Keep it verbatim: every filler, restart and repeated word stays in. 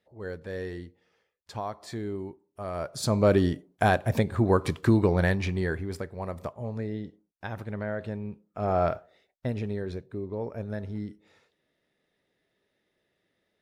where they talked to uh, somebody at, I think, who worked at Google, an engineer. He was like one of the only African-American uh, engineers at Google. And then he